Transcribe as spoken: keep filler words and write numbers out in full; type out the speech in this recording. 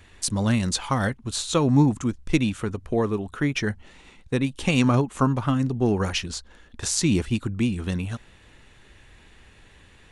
Smaland's heart was so moved with pity for the poor little creature that he came out from behind the bulrushes to see if he could be of any help.